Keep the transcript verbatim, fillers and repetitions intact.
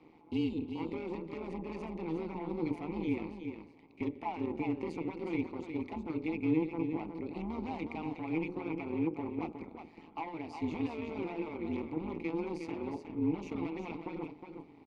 Y otra de las pruebas interesantes nos dejan hablando que familias, que el padre tiene tres o cuatro hijos, el campo lo tiene que dividir por cuatro, y no da el campo agrícola para dividir por cuatro. Ahora, si yo le veo el valor y le pongo que debe serlo, no solo mantengo las cuatro